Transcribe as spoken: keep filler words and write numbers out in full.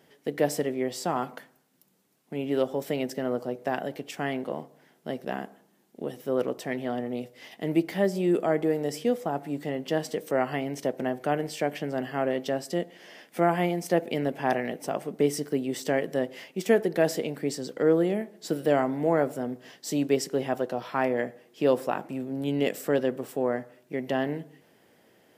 the gusset of your sock, when you do the whole thing, it's going to look like that, like a triangle, like that, with the little turn heel underneath. And because you are doing this heel flap, you can adjust it for a high instep, and I've got instructions on how to adjust it for a high instep in the pattern itself. But basically, you start the you start the gusset increases earlier so that there are more of them, so you basically have like a higher heel flap. You, you knit further before you're done.